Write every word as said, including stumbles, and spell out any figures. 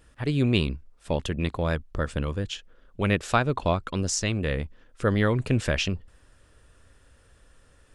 "How do you mean?" faltered Nikolai Parfenovitch. "When at five o'clock on the same day, from your own confession,